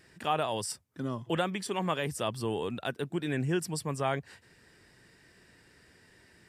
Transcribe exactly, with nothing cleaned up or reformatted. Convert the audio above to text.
geradeaus. Genau. Und dann biegst du nochmal rechts ab. So. Und gut, in den Hills muss man sagen,